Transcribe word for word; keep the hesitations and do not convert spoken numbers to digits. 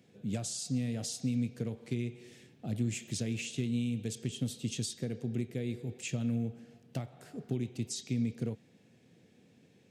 jasně, jasnými kroky, ať už k zajištění bezpečnosti České republiky a jejich občanů, tak politickými kroky.